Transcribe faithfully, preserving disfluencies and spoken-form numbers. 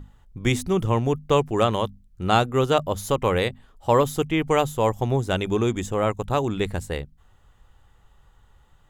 বিষ্ণুধৰ্মোত্তৰ পুৰাণত নাগ ৰজা অশ্বতৰে সৰস্বতীৰ পৰা স্বৰসমূহ জানিবলৈ বিচৰাৰ কথা উল্লেখ আছে।